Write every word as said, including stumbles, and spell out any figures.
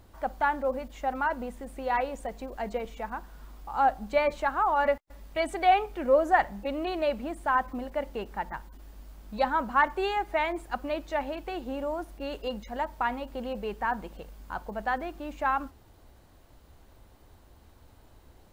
कप्तान रोहित शर्मा, बीसीसीआई सचिव अजय शाह जय शाह और प्रेसिडेंट रोजर बिन्नी ने भी साथ मिलकर केक काटा। यहाँ भारतीय फैंस अपने चहेते हीरोज की एक झलक पाने के लिए बेताब दिखे। आपको बता दें कि शाम